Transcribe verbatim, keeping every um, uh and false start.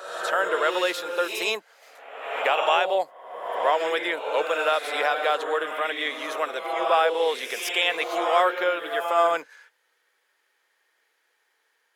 Turn to Revelation thirteen. You got a Bible? Brought one with you? Open it up so you have God's Word in front of you. Use one of the Pew Bibles. You can scan the Q R code with your phone.